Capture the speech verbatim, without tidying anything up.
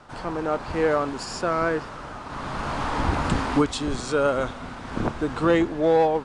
Coming up here on the side, which is uh, the Great Wall.